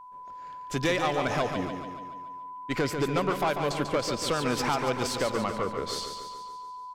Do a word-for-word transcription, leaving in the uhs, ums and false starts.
Today, I want to help you. Because the number five most requested sermon is, how do I discover my purpose?